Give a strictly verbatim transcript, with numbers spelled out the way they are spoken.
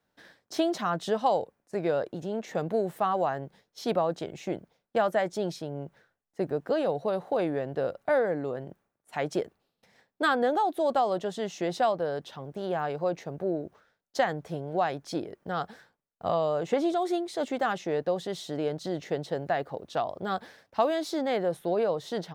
清查之后，这个已经全部发完细胞简讯，要再进行这个歌友会会员的二轮裁剪。那能够做到的就是学校的场地啊，也会全部暂停外界。那呃，学习中心、社区大学都是实联制全程戴口罩。那桃园市内的所有市场